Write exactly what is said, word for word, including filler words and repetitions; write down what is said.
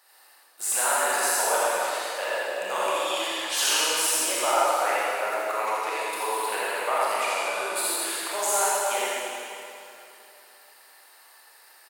znanym zespołem. No i szczerze mówiąc nie ma tutaj naprawdę krążek takich utworów, które bardzo mi przypadły do gustu, poza jednym.